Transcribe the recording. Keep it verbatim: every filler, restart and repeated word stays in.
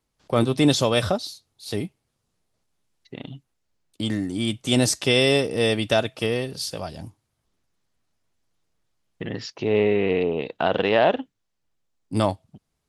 Cuando tú tienes ovejas, sí, Sí. y, y tienes que evitar que se vayan. Tienes que arrear. No,